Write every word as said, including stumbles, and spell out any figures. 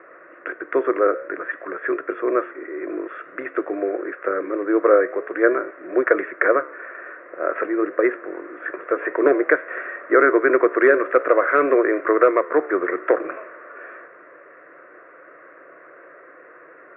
Respetuosos de la, de la circulación de personas, hemos visto como esta mano de obra ecuatoriana, muy calificada, ha salido del país por circunstancias económicas, y ahora el gobierno ecuatoriano está trabajando en un programa propio de retorno.